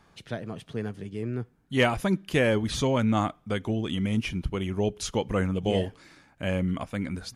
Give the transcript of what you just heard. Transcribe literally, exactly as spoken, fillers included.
he's pretty much playing every game now. Yeah, I think uh, we saw in that the goal that you mentioned where he robbed Scott Brown of the ball. Yeah. Um, I think in this